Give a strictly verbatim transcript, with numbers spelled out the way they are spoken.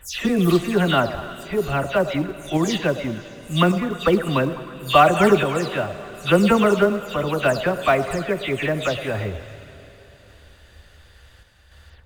श्री नृसिंहनाथ हे भारतातील ओडिशातील मंदिर पैकमल बारगड जवळच्या गंधवर्धन पर्वताच्या पायथ्याच्या टेकड्यांपाशी आहे.